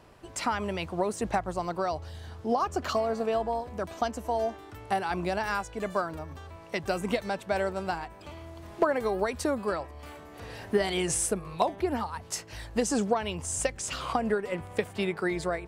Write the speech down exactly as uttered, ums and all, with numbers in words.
Time to make roasted peppers on the grill. Lots of colors available, they're plentiful, and I'm gonna ask you to burn them. It doesn't get much better than that. We're gonna go right to a grill that is smoking hot. This is running six hundred fifty degrees right